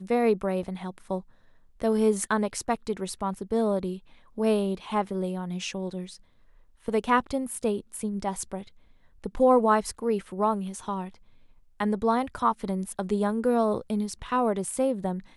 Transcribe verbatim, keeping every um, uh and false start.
very brave and helpful, though his unexpected responsibility weighed heavily on his shoulders. For the captain's state seemed desperate, the poor wife's grief wrung his heart, and the blind confidence of the young girl in his power to save them